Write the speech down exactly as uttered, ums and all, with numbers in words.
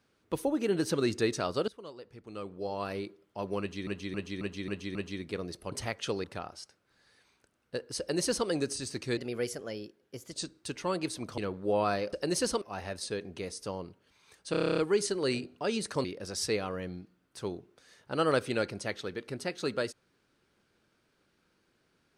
Before we get into some of these details, I just want to let people know why I wanted you to, wanted you, wanted you, wanted you, wanted you, wanted you to get on this podcast. Uh, so, and this is something that's just occurred to me recently. Is to, to try and give some, you know, why. And this is something I have certain guests on. So recently, I use Contactually as a C R M tool. And I don't know if you know Contactually, but Contactually based.